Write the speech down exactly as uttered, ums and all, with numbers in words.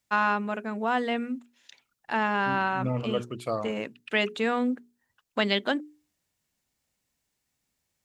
a Morgan Wallen, a No, no lo he escuchado. este, Brett Young. Bueno, él con